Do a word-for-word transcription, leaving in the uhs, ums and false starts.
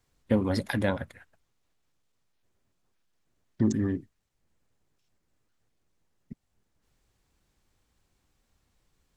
yang masih ada nggak ada. Mm-mm.